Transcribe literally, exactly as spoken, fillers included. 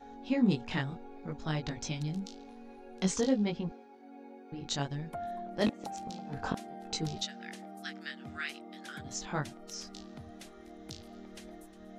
"Hear me, Count," replied D'Artagnan. "Instead of making each other, let us explain our conduct to each other like men of right and honest hearts."